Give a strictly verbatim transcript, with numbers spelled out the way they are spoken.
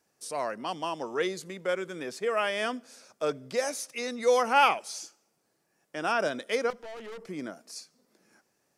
Sorry, my mama raised me better than this. Here I am, a guest in your house, and I done ate up all your peanuts.